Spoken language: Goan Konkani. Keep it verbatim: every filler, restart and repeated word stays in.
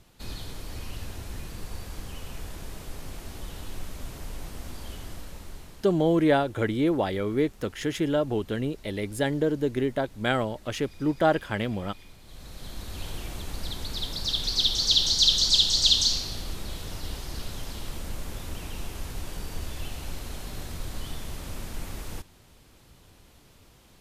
त मौर्या घडये वायव्येक तक्षशिला भोंवतणी अलेक्झांडर द ग्रेटाक मेळ्ळो अशें प्लुटार्क हाणें म्हळां.